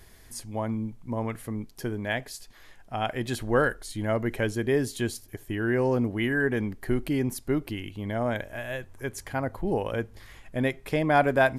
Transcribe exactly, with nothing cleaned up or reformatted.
It's one moment from to the next. Uh, it just works, you know, because it is just ethereal and weird and kooky and spooky, you know. It, it, it's kind of cool. It, and it came out of that